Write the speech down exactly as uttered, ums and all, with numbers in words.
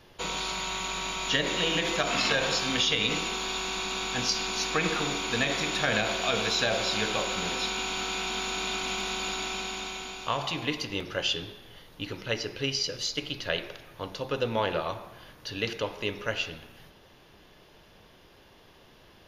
Gently lift up the surface of the machine and sprinkle the negative toner over the surface of your documents. After you've lifted the impression, you can place a piece of sticky tape on top of the mylar to lift off the impression.